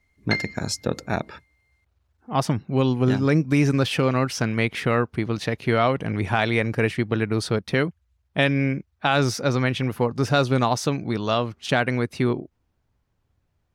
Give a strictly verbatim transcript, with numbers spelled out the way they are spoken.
metacast dot app. Awesome. We'll we'll yeah. link these in the show notes and make sure people check you out. And we highly encourage people to do so too. And as as I mentioned before, this has been awesome. We love chatting with you.